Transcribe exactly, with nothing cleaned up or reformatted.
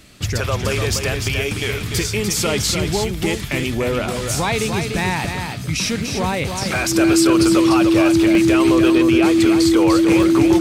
To the latest N B A news, to insights you won't get anywhere else. Writing is bad. You shouldn't try it. Past episodes of the podcast can be downloaded in the iTunes Store and Google